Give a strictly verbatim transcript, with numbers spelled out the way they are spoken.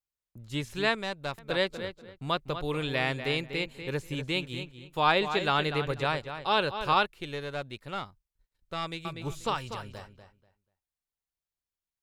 जिसलै में दफतरै च म्हत्तवपूर्ण लैन-देन ते रसीदें गी फाइल च लाने दे बजाए हर थाह्‌र खिल्लरे दा दिक्खनां तां मिगी गुस्सा आई जंदा ऐ।